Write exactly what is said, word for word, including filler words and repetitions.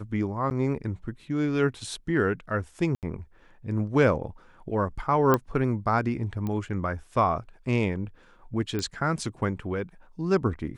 of belonging and peculiar to spirit are thinking and will, or a power of putting body into motion by thought, and, which is consequent to it, liberty.